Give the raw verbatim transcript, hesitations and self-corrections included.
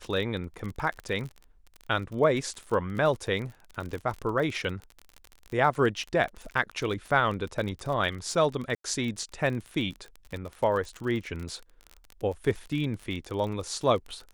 settling and compacting, and waste from melting and evaporation, the average depth actually found at any time seldom exceeds ten feet in the forest regions, or fifteen feet along the slopes